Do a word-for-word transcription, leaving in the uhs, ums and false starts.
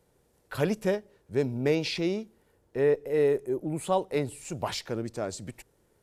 Kalite ve menşei e, e, e, Ulusal Enstitüsü Başkanı bir tanesi. Bütün